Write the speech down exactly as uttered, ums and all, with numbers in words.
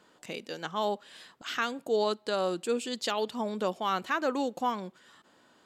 OK 的。然后韩国的就是交通的话，它的路况